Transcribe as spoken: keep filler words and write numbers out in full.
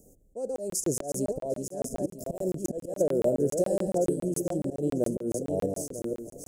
But thanks to Zazie Podcast, we can together understand how to use the many numbers on our